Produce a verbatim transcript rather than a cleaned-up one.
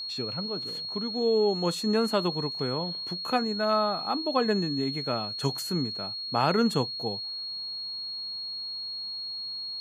지적을 한 거죠. 그리고 뭐 신년사도 그렇고요. 북한이나 안보 관련된 얘기가 적습니다. 말은 적고